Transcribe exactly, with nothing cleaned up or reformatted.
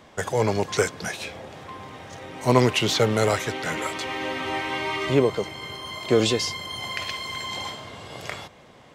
Onu mutlu etmek. Onun için sen merak etme evladım. İyi bakalım. Göreceğiz.